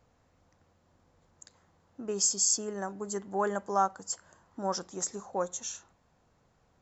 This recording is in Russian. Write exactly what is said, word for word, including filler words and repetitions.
бейся сильно будет больно плакать может если хочешь